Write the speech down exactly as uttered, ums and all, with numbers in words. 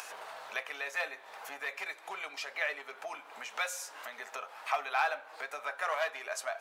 لكن لا زالت في ذاكرة كل مشجعي ليفربول مش بس في انجلترا، حول العالم بيتذكروا هذه الاسماء.